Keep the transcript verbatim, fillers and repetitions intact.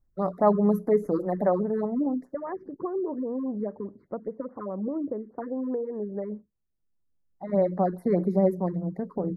para algumas pessoas, né? Para outras não muito. Eu acho que quando rende, a, con- tipo, a pessoa fala muito, eles fazem menos, né? É, pode ser que já responde muita coisa.